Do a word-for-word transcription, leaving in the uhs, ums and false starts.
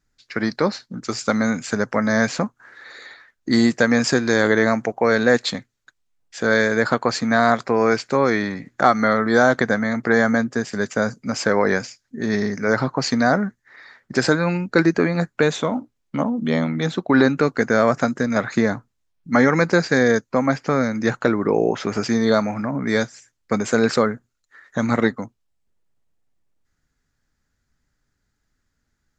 choritos, entonces también se le pone eso y también se le agrega un poco de leche. Se deja cocinar todo esto y... Ah, me olvidaba que también previamente se le echan unas cebollas y lo dejas cocinar y te sale un caldito bien espeso, ¿no? Bien, bien suculento que te da bastante energía. Mayormente se toma esto en días calurosos, así digamos, ¿no? Días donde sale el sol. Es más rico.